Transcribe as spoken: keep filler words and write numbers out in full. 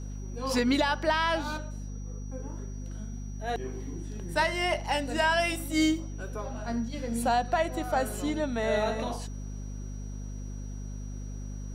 J'ai mis la plage. Ça y est, Andy a réussi. Attends. Ça n'a pas été facile, mais... Euh,